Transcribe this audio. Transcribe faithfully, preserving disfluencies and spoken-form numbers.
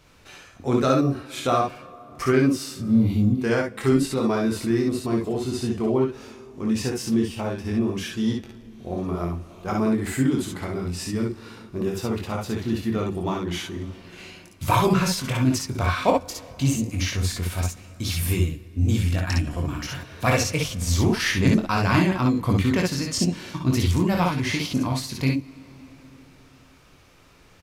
Und dann starb Prince, mhm. der Künstler meines Lebens, mein großes Idol. Und ich setzte mich halt hin und schrieb, um äh, ja, meine Gefühle zu kanalisieren. Und jetzt habe ich tatsächlich wieder einen Roman geschrieben. Warum hast du damals überhaupt diesen Entschluss gefasst, ich will nie wieder einen Roman schreiben? War das echt so schlimm, alleine am Computer zu sitzen und sich wunderbare Geschichten auszudenken?